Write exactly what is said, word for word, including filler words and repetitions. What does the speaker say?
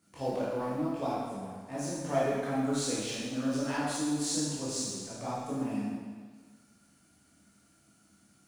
pulpit or on the platform, as in private conversation, there is an absolute simplicity about the man